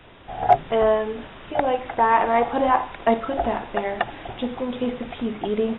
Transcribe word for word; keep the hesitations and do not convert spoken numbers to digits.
and he likes that, and I put it I put that there just in case if he's eating